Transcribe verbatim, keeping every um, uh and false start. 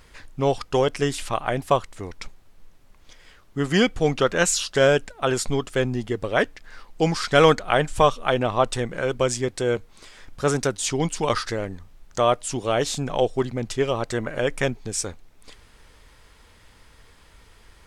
noch deutlich vereinfacht wird. Reveal.js stellt alles Notwendige bereit, um schnell und einfach eine H T M L-basierte Präsentation zu erstellen. Dazu reichen auch rudimentäre H T M L-Kenntnisse.